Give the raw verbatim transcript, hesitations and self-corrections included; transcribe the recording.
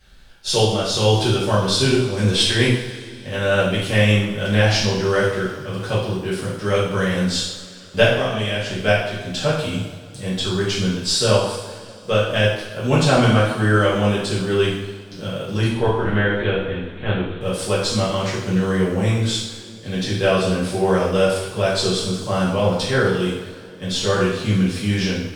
sold my soul to the pharmaceutical industry, and uh, became a national director of a couple of different drug brands. That brought me actually back to Kentucky and to Richmond itself. But at one time in my career, I wanted to really uh, leave corporate America and kind of uh, flex my entrepreneurial wings. And in two thousand four, I left GlaxoSmithKline voluntarily and started Human Fusion.